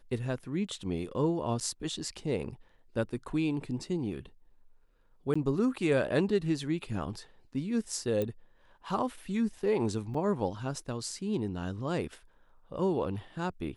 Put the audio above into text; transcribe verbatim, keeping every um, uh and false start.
"It hath reached me, O auspicious king," that the queen continued. When Bulukiya ended his recount, the youth said, "How few things of marvel hast thou seen in thy life, O unhappy!